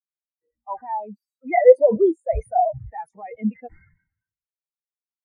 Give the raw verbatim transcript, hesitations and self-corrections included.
Okay? Yeah, it's what we say so. That's right. And because